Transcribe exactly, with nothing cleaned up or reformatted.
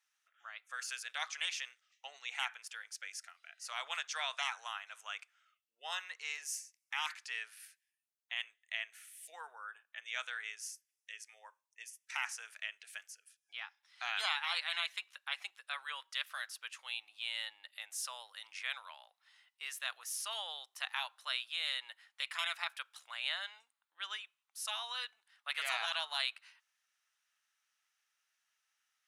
Right. Versus indoctrination only happens during space combat. So I want to draw that line of like, one is active and and forward, and the other is is more is passive and defensive. Yeah. Uh, yeah, I, and I think th- I think a real difference between Yin and Soul in general is that with Soul, to outplay Yin, they kind of have to plan really solid. Like, it's yeah. a lot of like